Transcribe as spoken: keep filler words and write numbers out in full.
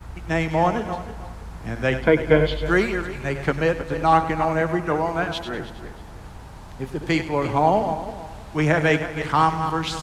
name on it, and they take that street and they commit to knocking on every door on that street. If the people are home, we have a conversation.